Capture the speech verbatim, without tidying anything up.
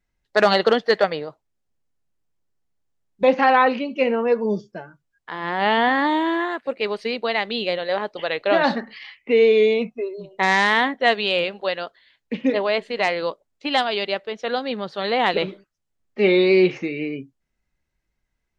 Pero en el crush de tu amigo. Besar a alguien que no me gusta. Ah, porque vos sois buena amiga y no le vas a tumbar el crush. Sí, sí. Ah, está bien. Bueno, te voy a decir algo. Si la mayoría piensa lo mismo, son leales. Sí, sí.